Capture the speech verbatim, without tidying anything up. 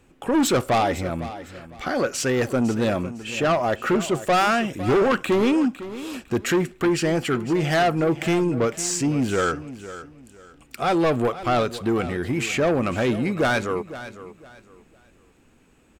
Crucify him. Pilate saith unto them, Shall I crucify your king? The chief priests answered, We have no king but Caesar. I love what Pilate's doing here. He's showing them, hey, you guys are